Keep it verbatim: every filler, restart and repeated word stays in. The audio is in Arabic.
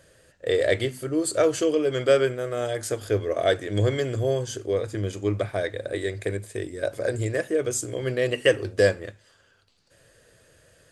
إيه، اجيب فلوس او شغل من باب ان انا اكسب خبرة عادي. المهم ان هو ش- وقتي مشغول بحاجة ايا كانت هي في انهي ناحية، بس المهم ان هي ناحية لقدام يعني.